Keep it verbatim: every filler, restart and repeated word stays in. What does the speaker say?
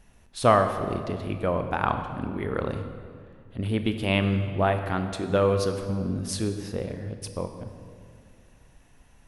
Sorrowfully did he go about, and wearily, and he became like unto those of whom the soothsayer had spoken.